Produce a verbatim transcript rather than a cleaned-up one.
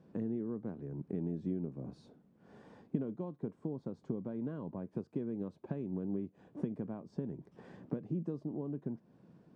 any rebellion in his universe. You know, God could force us to obey now by just giving us pain when we think about sinning. But he doesn't want to control